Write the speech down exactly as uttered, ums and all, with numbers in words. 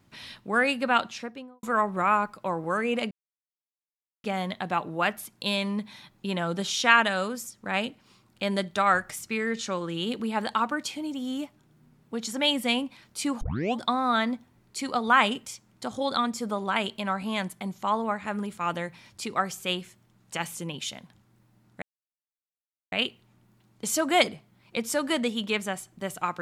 worried about tripping over a rock or worried again about what's in, you know, the shadows, right? In the dark spiritually, we have the opportunity, which is amazing, to hold on to a light, to hold on to the light in our hands and follow our Heavenly Father to our safe destination, right? Right? It's so good. It's so good that He gives us this opportunity.